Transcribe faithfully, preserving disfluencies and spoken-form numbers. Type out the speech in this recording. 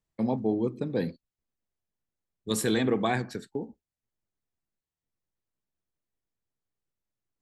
É uma boa também. Você lembra o bairro que você ficou?